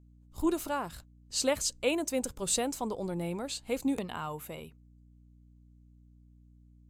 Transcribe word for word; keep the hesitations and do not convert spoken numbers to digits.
Goede vraag. Slechts eenentwintig procent van de ondernemers heeft nu een A O V.